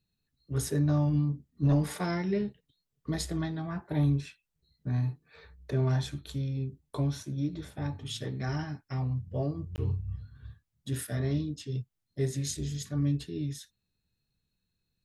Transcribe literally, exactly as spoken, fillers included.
Você não não falha, mas também não aprende, né. Então eu acho que conseguir de fato chegar a um ponto diferente, existe justamente isso.